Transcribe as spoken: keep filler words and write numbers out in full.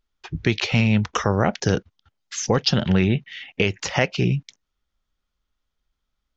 became corrupted. Fortunately, a techie